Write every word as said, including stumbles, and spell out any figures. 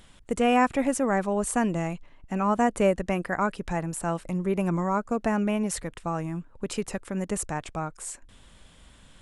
The day after his arrival was Sunday, and all that day the banker occupied himself in reading a Morocco-bound manuscript volume, which he took from the dispatch box.